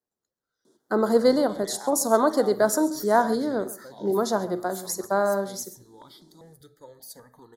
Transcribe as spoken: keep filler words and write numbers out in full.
À me révéler, en fait. Je pense vraiment qu'il y a des personnes qui y arrivent, mais moi j'arrivais pas, je sais pas je sais